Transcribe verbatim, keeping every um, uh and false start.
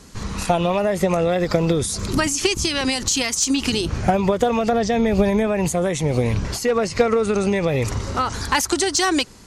خان محمد هستم از ولایت کندوز. وظیفه چیه به میل چی است؟ چی میکنی؟ هم بوتل مدل جمع میکنیم، میبریم سوداش میکنیم. سه بسکل روز روز میبریم. از کجا جمع